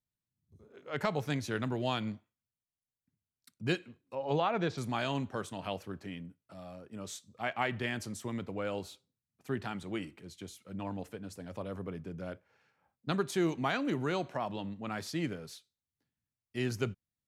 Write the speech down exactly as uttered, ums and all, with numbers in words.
a couple things here. Number one, th- a lot of this is my own personal health routine. Uh, you know, I, I dance and swim at the Whales three times a week. It's just a normal fitness thing. I thought everybody did that. Number two, my only real problem when I see this is the